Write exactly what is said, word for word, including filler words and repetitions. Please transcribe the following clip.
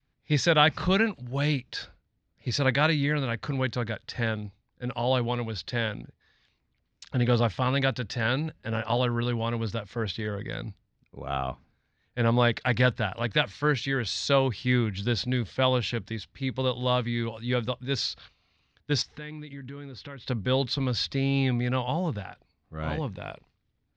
He said, I couldn't wait. He said, I got a year and then I couldn't wait till I got ten. And all I wanted was ten. And he goes, I finally got to ten. And I, all I really wanted was that first year again. Wow. And I'm like, I get that. Like that first year is so huge. This new fellowship, these people that love you. You have the, this, this thing that you're doing that starts to build some esteem, you know, all of that. Right. All of that.